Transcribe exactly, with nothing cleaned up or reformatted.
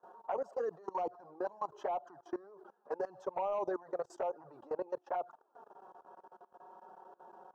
I was going to do like the middle of chapter two, and then tomorrow they were going to start in the beginning of chapter